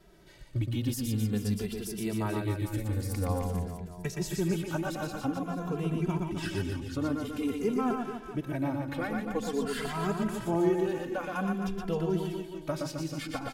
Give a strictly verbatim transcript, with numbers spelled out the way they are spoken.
Wie geht es Ihnen, wenn Sie durch das ehemalige Gefängnis laufen? Es ist für mich anders als andere meiner Kollegen überhaupt nicht schlimm, sondern ich gehe immer mit einer kleinen Portion Schadenfreude in der Hand durch, dass es diesen Staat